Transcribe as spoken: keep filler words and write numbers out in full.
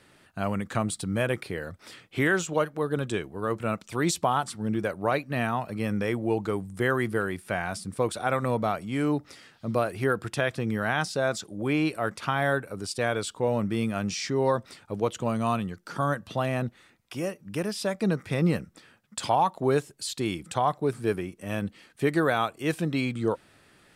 uh, when it comes to Medicare. Here's what we're going to do. We're opening up three spots. We're going to do that right now. Again, they will go very, very fast. And folks, I don't know about you, but here at Protecting Your Assets, we are tired of the status quo and being unsure of what's going on in your current plan. Get, get a second opinion. Talk with Steve, talk with Vivi, and figure out if indeed you're